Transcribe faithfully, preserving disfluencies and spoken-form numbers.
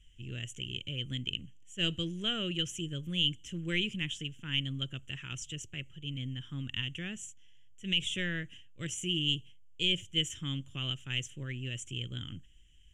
U S D A lending. So below, you'll see the link to where you can actually find and look up the house just by putting in the home address to make sure or see if this home qualifies for a U S D A loan.